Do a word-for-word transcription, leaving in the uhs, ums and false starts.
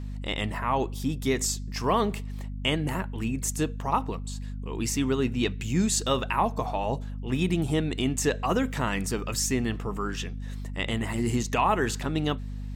and how he gets drunk, and that leads to problems. We see really the abuse of alcohol leading him into other kinds of, of sin and perversion, and his daughters coming up